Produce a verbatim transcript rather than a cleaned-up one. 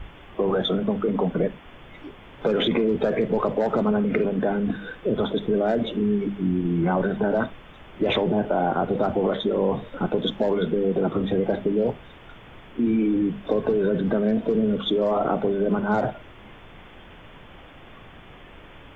sobre eso en, en concret. Però sí que és veritat que a poc a poc hem anat incrementant els nostres treballs i, i a hores d'ara ja s'ha obert a, a tota la població, a tots els pobles de, de la província de Castelló, i tots els ajuntaments tenen opció a, a poder demanar